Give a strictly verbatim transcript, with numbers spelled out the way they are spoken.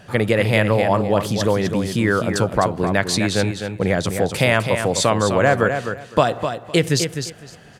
going to get a handle on what he's going to be here until probably next season when he has a full camp, a full summer, whatever. But if this